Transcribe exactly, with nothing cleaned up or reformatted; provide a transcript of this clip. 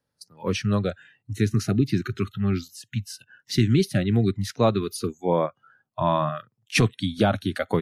Очень много интересных событий, за которых ты можешь зацепиться. Все вместе они могут не складываться в а, четкий, яркий какой-то